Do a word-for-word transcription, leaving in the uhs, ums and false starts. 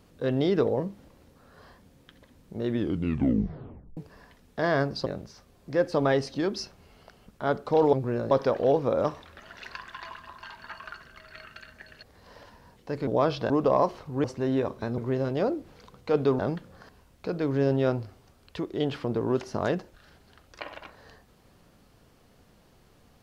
a needle, maybe a needle, and some ingredients. Get some ice cubes, add cold ingredient, water over, take a wash them, root off, rinse layer and green onion, cut the onion, cut the green onion two inch from the root side,